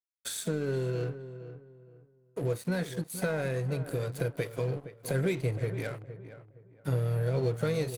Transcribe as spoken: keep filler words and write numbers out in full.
是，我现在是在那个在北欧，在瑞典这边儿。嗯，然后我专业其